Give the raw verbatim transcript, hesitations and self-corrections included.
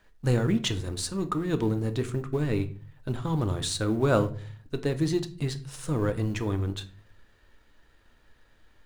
They are each of them so agreeable in their different way, and harmonize so well, that their visit is thorough enjoyment.